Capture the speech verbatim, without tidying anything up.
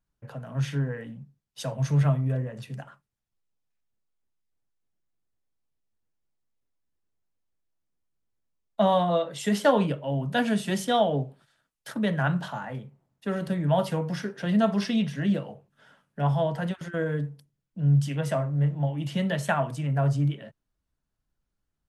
可能是小红书上约人去打。呃，学校有，但是学校特别难排，就是它羽毛球不是，首先它不是一直有，然后它就是嗯几个小时，每某一天的下午几点到几点。